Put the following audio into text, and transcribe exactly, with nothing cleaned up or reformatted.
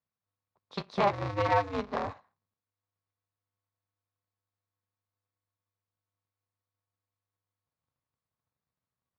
que quer viver a vida.